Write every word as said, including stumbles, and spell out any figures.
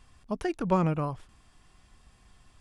I'll take the bonnet off.